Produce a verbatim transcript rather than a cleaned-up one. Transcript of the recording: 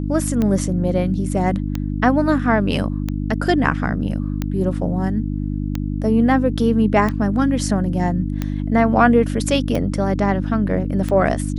"Listen, listen, Midden," he said. "I will not harm you. I could not harm you, beautiful one. Though you never gave me back my Wonderstone again, and I wandered forsaken till I died of hunger in the forest.